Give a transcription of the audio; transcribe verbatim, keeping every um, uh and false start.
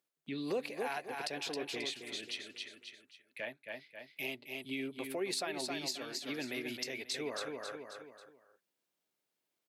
You look at the potential location for the Jew, okay? Okay. And and you before you sign a lease or even maybe take a tour,